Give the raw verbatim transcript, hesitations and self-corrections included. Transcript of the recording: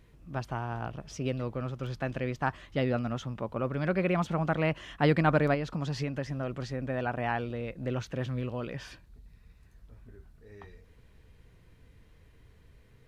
va a estar siguiendo con nosotros esta entrevista y ayudándonos un poco. Lo primero que queríamos preguntarle a Joaquín Aperribay es cómo se siente siendo el presidente de la Real de, de los tres mil goles.